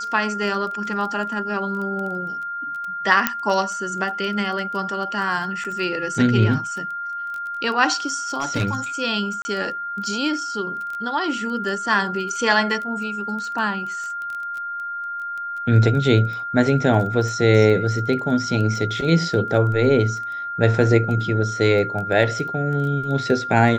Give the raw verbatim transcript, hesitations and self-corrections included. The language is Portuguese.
os pais dela por ter maltratado ela no dar costas, bater nela enquanto ela tá no chuveiro, essa Uhum. criança. Eu acho que só ter Sim. consciência disso não ajuda, sabe? Se ela ainda convive com os pais. Entendi. Mas então, você, você ter consciência disso, talvez vai fazer com que você converse com os seus pais,